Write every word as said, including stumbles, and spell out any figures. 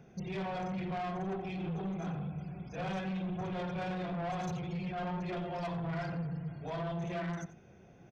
يا فاروق الأمة ثاني الخلفاء الراشدين رضي الله عنه ورضي عنه.